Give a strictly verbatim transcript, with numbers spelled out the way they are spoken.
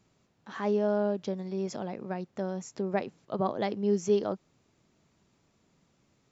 hire journalist or like writers to write about like music or